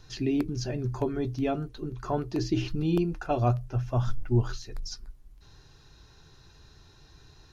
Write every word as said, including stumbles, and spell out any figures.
Lebens ein Komödiant und konnte sich nie im Charakterfach durchsetzen.